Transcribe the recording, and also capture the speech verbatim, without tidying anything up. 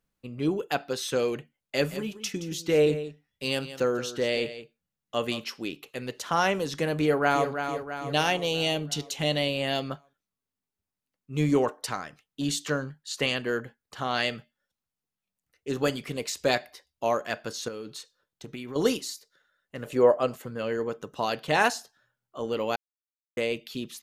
a new episode every, every Tuesday, Tuesday and, and Thursday, Thursday of each week. And the time is going to be around, be around, around nine a.m. to ten a.m. New York time. Eastern Standard Time is when you can expect our episodes to be released. And if you are unfamiliar with the podcast, A Little Day keeps